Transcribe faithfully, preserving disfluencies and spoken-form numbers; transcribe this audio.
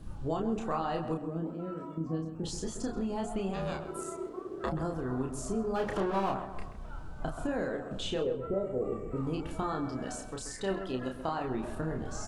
One tribe would run errands as persistently as the ants. Another would sing like the lark. A third would show a devil's innate fondness for stoking a fiery furnace.